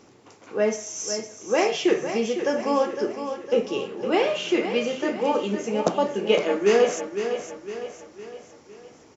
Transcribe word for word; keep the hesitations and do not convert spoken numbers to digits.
Where, where should visitor go to? Okay, where should visitor go in Singapore to get a real